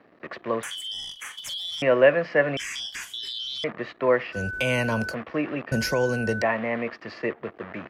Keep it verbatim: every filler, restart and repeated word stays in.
explosive, eleven seventy distortion, and I'm completely controlling the dynamics to sit with the beat.